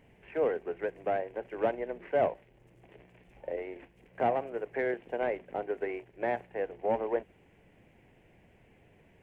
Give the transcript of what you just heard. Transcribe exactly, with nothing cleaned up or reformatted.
Sure, it was written by Mister Runyon himself. A column that appears tonight under the masthead of Walter Winchell.